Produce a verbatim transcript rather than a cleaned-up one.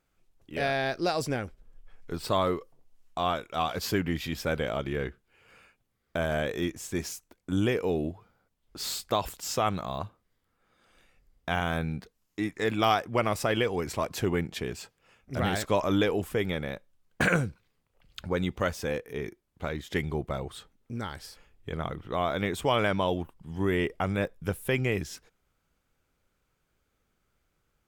Yeah. Uh, let us know. So, I, I as soon as you said it, I knew. Uh, it's this little stuffed Santa, and it, it like when I say little, it's like two inches, and right. it's got a little thing in it. When you press it, it plays Jingle Bells. Nice. You know, right? And it's one of them old re. And the, the thing is,